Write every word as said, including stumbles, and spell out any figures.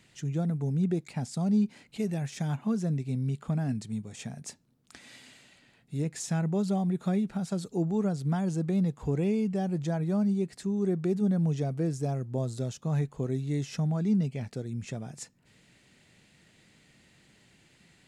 جویان بومی به کسانی که در شهرها زندگی می‌کنند میباشد. یک سرباز آمریکایی پس از عبور از مرز بین کره در جریان یک تور بدون مجوز در بازداشتگاه کره شمالی نگهداری می‌شود.